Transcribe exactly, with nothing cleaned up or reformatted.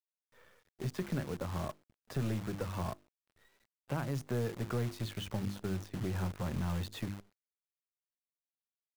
is to connect with the heart, to lead with the heart. That is the, the greatest responsibility we have right now, is to